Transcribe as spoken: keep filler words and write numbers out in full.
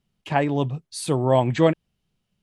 Caleb Serong. Join